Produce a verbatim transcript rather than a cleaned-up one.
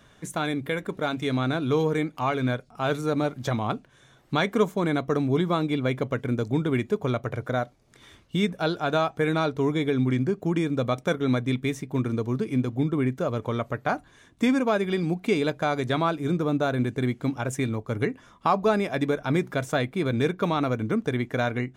பாகிஸ்தானின் கிழக்கு பிராந்தியமான லோஹரின் ஆளுநர் அர்சமர் ஜமால் மைக்ரோஃபோன் எனப்படும் ஒலிவாங்கியில் வைக்கப்பட்டிருந்த குண்டு வெடித்து கொல்லப்பட்டிருக்கிறார். ஈத் அல் அதா பெருநாள் தொழுகைகள் முடிந்து கூடியிருந்த பக்தர்கள் மத்தியில் பேசிக் கொண்டிருந்தபோது இந்த குண்டு வெடித்து அவர் கொல்லப்பட்டார். தீவிரவாதிகளின் முக்கிய இலக்காக ஜமால் இருந்து வந்தார் என்று தெரிவிக்கும் அரசியல் நோக்கர்கள் ஆப்கானிய அதிபர் அமித் கர்சாய்க்கு இவர் நெருக்கமானவர் என்றும் தெரிவிக்கிறார்கள்.